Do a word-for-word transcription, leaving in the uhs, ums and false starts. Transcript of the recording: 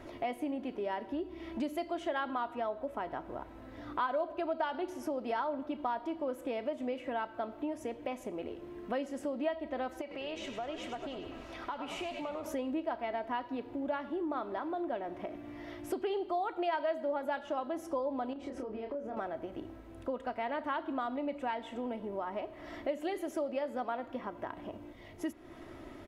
ऐसी नीति तैयार की जिससे कुछ शराब माफियाओं को फायदा हुआ। आरोप के मुताबिक सिसोदिया उनकी पार्टी को इसके एवज में शराब कंपनियों से पैसे मिले। वहीं सिसोदिया की तरफ से पेश वरिष्ठ वकील अभिषेक मनु सिंघवी का कहना था कि ये पूरा ही मामला मनगढ़ंत है। सुप्रीम कोर्ट ने अगस्त दो हज़ार चौबीस को मनीष सिसोदिया को जमानत दे दी। कोर्ट का कहना था कि मामले में ट्रायल शुरू नहीं हुआ है, इसलिए सिसोदिया जमानत के हकदार हैं।